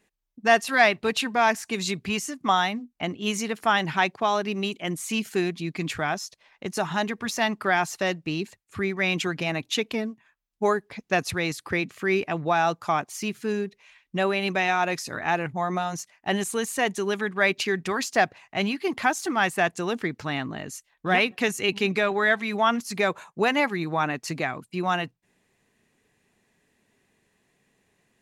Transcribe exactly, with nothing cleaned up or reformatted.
That's right. ButcherBox gives you peace of mind and easy to find high quality meat and seafood you can trust. It's one hundred percent grass-fed beef, free-range organic chicken, pork that's raised crate-free, and wild-caught seafood. No antibiotics or added hormones. And as Liz said, delivered right to your doorstep. And you can customize that delivery plan, Liz, right? Because it can go wherever you want it to go, whenever you want it to go. If you want to